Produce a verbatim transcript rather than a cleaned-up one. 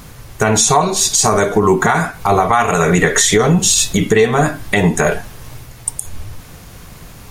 Tan sols s'ha de col·locar a la barra de direccions i prémer Enter.